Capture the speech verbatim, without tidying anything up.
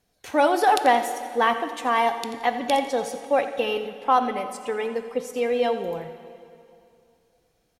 Pro's arrest, lack of trial, and evidential support gained prominence during the Cristero War.